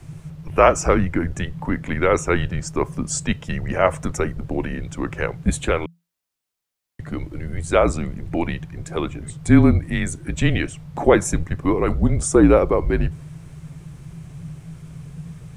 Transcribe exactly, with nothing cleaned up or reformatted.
That's how you go deep quickly. That's how you do stuff that's sticky. We have to take the body into account. This channel is an Uzazu embodied intelligence. Dylan is a genius, quite simply put, and I wouldn't say that about many